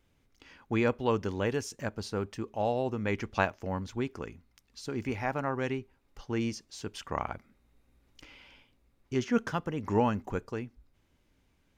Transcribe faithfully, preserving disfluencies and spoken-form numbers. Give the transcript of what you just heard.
We upload the latest episode to all the major platforms weekly, so if you haven't already, please subscribe. Is your company growing quickly?